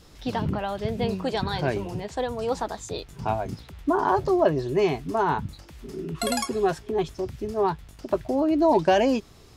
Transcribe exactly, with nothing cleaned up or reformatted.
木だから全然苦じゃないですもんね、うんはい、それも良さだし、はい、まああとはですね、まあ古い車好きな人っていうのはやっぱこういうのをガレージ